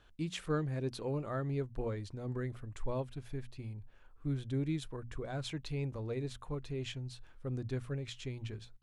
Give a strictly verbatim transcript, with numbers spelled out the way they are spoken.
Each firm had its own army of boys numbering from twelve to fifteen, whose duties were to ascertain the latest quotations from the different exchanges.